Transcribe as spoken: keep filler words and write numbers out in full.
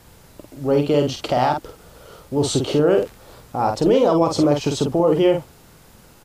rake edge cap will secure it. Uh, to me, I want some extra support here.